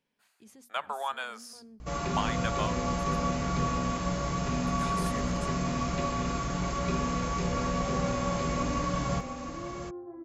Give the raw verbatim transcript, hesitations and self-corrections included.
Number one is mind a boat.